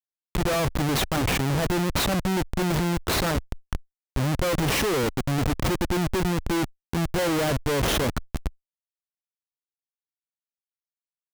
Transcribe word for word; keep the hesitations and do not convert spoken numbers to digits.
after this fashion had in it something of pleasing excitement, and he felt assured that he would exhibit indignity in very adverse circumstances.